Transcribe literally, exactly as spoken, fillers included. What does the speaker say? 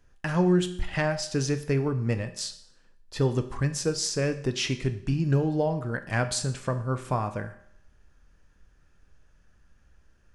Hours passed as if they were minutes, till the princess said that she could be no longer absent from her father.